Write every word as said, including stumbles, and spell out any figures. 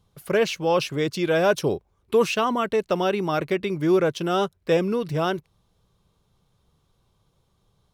fresh wash વેચી રહ્યા છો, તો શા માટે તમારી માર્કેટિંગ વ્યૂહરચના તેમનું ધ્યાન